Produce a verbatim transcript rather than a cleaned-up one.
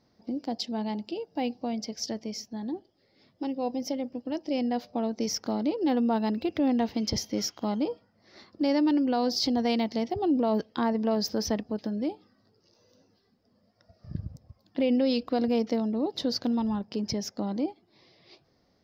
ఖర్చు భాగానికి పైకి పాయింట్స్ ఎక్స్ట్రా తీస్తున్నాను. మనకి ఓపెన్ సైడ్ ఎప్పుడు కూడా త్రీ అండ్ హాఫ్ పొడవు తీసుకోవాలి. నడుము భాగానికి టూ అండ్ హాఫ్ ఇంచెస్ తీసుకోవాలి. లేదా మనం బ్లౌజ్ చిన్నదైనట్లయితే మన బ్లౌజ్ ఆది బ్లౌజ్తో సరిపోతుంది. రెండు ఈక్వల్గా అయితే ఉండవు, చూసుకొని మనం మార్కింగ్ చేసుకోవాలి.